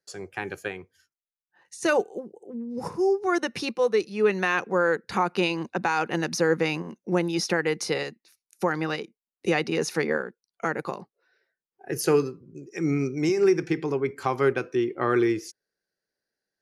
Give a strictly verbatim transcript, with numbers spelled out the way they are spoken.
kind of thing. So who were the people that you and Matt were talking about and observing when you started to formulate the ideas for your article? So mainly the people that we covered at the early